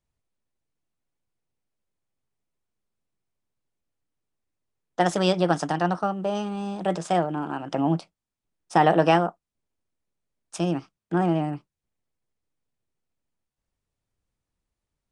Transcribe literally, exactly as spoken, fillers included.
Pero sí, yo, yo constantemente cuando juego en B retrocedo, no, no me mantengo mucho. O sea, lo, lo que hago. Sí, dime. No, dime, dime, dime.